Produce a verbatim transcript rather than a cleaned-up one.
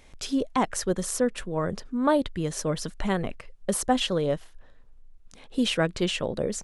T X with a search warrant might be a source of panic, especially if... He shrugged his shoulders.